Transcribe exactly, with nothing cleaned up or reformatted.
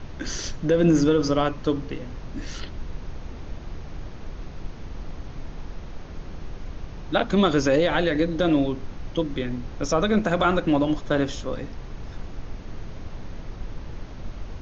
ده بالنسبة لي بصراحة التوب يعني. لا، قيمة غذائية عالية جدا وتوب يعني، بس أعتقد أنت هيبقى عندك موضوع مختلف شوية.